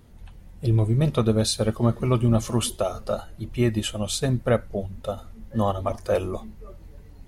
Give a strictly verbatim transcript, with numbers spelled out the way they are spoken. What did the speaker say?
Il movimento deve essere come quello di una frustata, i piedi sono sempre a punta, non a martello.